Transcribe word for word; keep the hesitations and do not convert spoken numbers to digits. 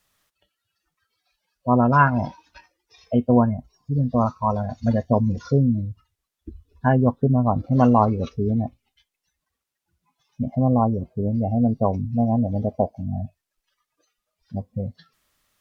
ตอนละล่างเนี่ยไอตัวเนี่ยที่เป็นตัวละครแล้วมันจะจมอยู่ครึ่งนึงถ้ายกขึ้นมาก่อนให้มันลอยอยู่กับพื้นเนี่ยเนี่ยให้มันลอยอยู่กับพื้นอย่าให้มันจมไม่งั้นเดี๋ยวมันจะตกลงมาโอเค